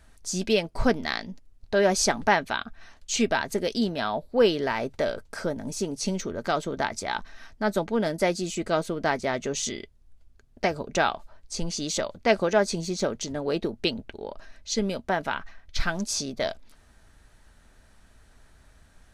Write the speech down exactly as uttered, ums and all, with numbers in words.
即便困难，都要想办法去把这个疫苗未来的可能性清楚的告诉大家。那总不能再继续告诉大家就是戴口罩、勤洗手，戴口罩、勤洗手只能围堵病毒，是没有办法长期的